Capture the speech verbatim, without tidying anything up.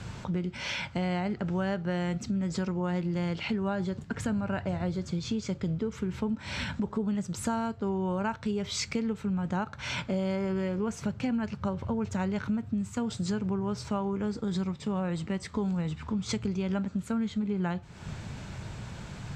قبل على الابواب. نتمنى تجربوا هذه الحلوه، جات اكثر من رائعه، جات هشيشه كتذوب في الفم، مكونات بساط وراقيه في الشكل وفي المذاق. الوصفه كامله تلقاو في اول تعليق. ما تنساوش تجربوا الوصفه، ولا جربتوها وعجبتكم ويعجبكم الشكل ديالها ما تنساونيش ملي لايك.